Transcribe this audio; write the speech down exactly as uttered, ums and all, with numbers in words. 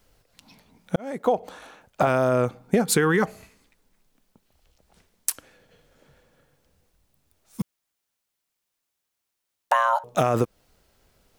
All right, cool. Uh, yeah, so here we go. Uh, the